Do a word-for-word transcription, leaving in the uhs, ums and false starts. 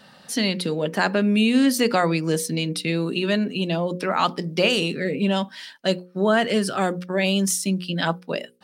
Listening to? What type of music are we listening to? Even, you know, throughout the day, or, you know, like what is our brain syncing up with?